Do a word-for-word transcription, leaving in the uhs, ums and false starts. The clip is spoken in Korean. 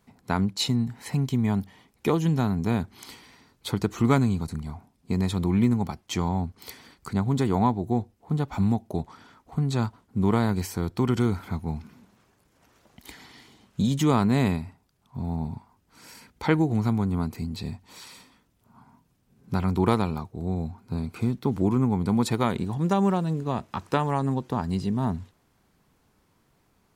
남친 생기면 껴준다는데 절대 불가능이거든요. 얘네 저 놀리는 거 맞죠? 그냥 혼자 영화 보고 혼자 밥 먹고 혼자 놀아야겠어요. 또르르라고. 이 주 안에 어, 팔구공삼 번님한테 이제 나랑 놀아달라고. 네, 그게 또 모르는 겁니다. 뭐 제가 이거 험담을 하는 거 악담을 하는 것도 아니지만